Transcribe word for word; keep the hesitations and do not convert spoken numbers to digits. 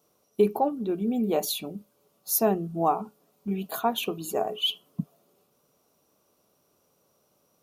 Et comble de l'humiliation, Sun Hwa lui crache au visage.